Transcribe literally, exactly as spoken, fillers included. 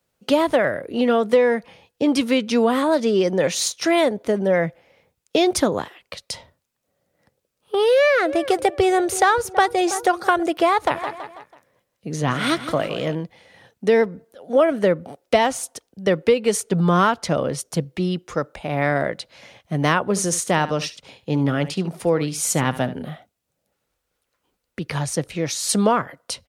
together, you know, their individuality and their strength and their intellect. Yeah, they get to be themselves, but they still come together. Exactly. And they're one of their best, their biggest motto is to be prepared. And that was established in nineteen forty-seven. Because if you're smart,